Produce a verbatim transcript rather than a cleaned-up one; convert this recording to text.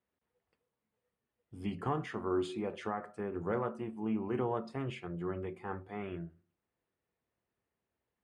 The controversy attracted relatively little attention during the campaign.